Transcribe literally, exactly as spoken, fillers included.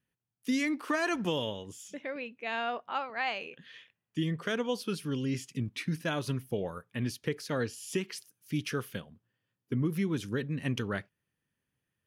The Incredibles! There we go. All right. The Incredibles was released in two thousand four and is Pixar's sixth feature film. The movie was written and directed